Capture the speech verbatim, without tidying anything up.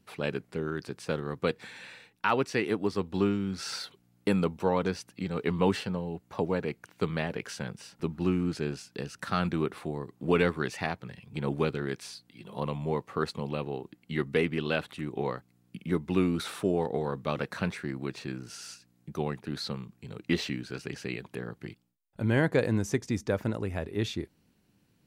flatted thirds, et cetera. But I would say it was a blues in the broadest, you know, emotional, poetic, thematic sense. The blues as as conduit for whatever is happening, you know, whether it's, you know, on a more personal level, your baby left you, or your blues for or about a country which is going through some, you know, issues, as they say in therapy. America in the sixties definitely had issues.